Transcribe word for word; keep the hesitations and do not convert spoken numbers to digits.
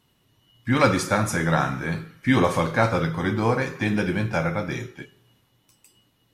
Più la distanza è grande, più la falcata del corridore tende a diventare radente.